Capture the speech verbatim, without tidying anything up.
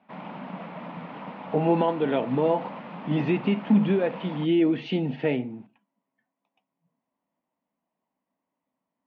Au moment de leur mort, ils étaient tous deux affiliés au Sinn Féin.